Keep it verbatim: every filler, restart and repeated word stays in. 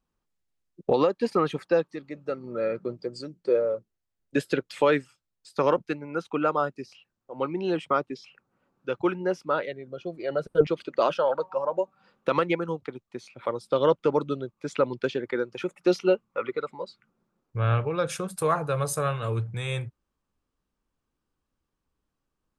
والله تسلا انا شفتها كتير جدا. آه، كنت نزلت ديستريكت خمسة، استغربت ان الناس كلها معاها تسلا. امال مين اللي مش معاه تسلا؟ ده كل الناس معاه. يعني لما اشوف يعني مثلا شفت بتاع عشرة عربيات كهرباء، ثمانية منهم كانت تسلا. فانا استغربت برضو ان التسلا منتشره كده. انت شفت تسلا قبل كده في مصر؟ ما بقول لك شفت واحدة مثلا او اتنين.